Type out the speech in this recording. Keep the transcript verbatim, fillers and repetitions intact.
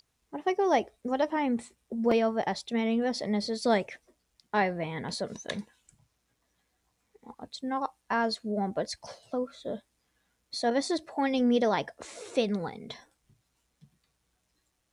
What if I go like, what if I'm way overestimating this and this is like Iran or something? Oh, it's not as warm, but it's closer. So this is pointing me to like Finland.